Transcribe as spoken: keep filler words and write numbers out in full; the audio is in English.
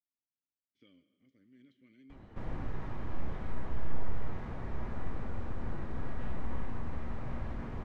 So I was like, man, that's funny. I never heard